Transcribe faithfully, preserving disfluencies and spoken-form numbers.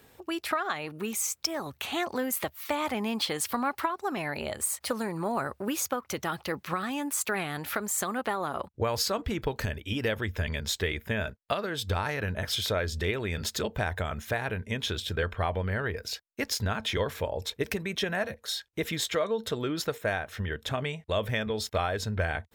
We try, we still can't lose the fat and inches from our problem areas. To learn more, we spoke to Doctor Brian Strand from Sonobello. While some people can eat everything and stay thin, others diet and exercise daily and still pack on fat and inches to their problem areas. It's not your fault. It can be genetics. If you struggle to lose the fat from your tummy, love handles, thighs, and back,